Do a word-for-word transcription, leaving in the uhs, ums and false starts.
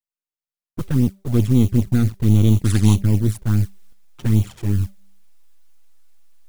Potem o godzinie piętnastej na rynku Zygmunta Augusta część